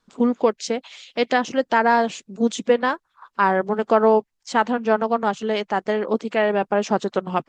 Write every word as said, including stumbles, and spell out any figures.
ভুল করছে, এটা আসলে তারা বুঝবে না। আর মনে করো সাধারণ জনগণ আসলে তাদের অধিকারের ব্যাপারে সচেতন হবে।